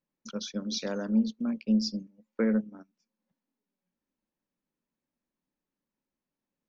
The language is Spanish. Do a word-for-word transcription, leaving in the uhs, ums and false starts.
La concentración sea la misma que insinuó Fermat.